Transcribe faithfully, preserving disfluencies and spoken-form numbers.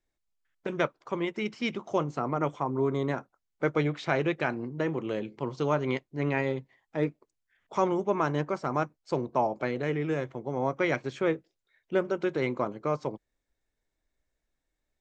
เป็นแบบคอมมิวนิตีที่ทุกคนสามารถเอาความรู้นี้เนี่ยไปประยุกต์ใช้ด้วยกันได้หมดเลยผมรู้สึกว่าอย่างเงี้ยยังไงไอความรู้ประมาณเนี้ยก็สามารถส่งต่อไปได้เรื่อยๆผมก็มองว่าก็อยากจะช่วยเริ่มต้นด้วยตัวเองก่อนแล้วก็ส่ง